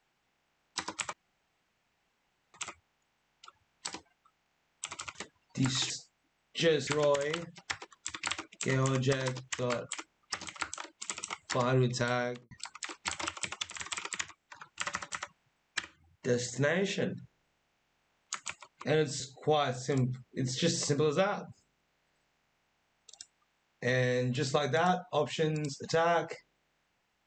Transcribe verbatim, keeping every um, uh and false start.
destroy get object dot value tag destination, and it's quite simple. It's just simple as that. And just like that, options, attack,